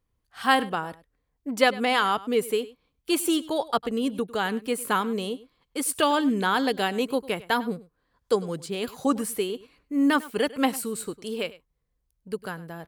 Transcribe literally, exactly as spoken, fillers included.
ہر بار جب میں آپ میں سے کسی کو اپنی دکان کے سامنے اسٹال نہ لگانے کو کہتا ہوں تو مجھے خود سے نفرت محسوس ہوتی ہے۔ (دکاندار)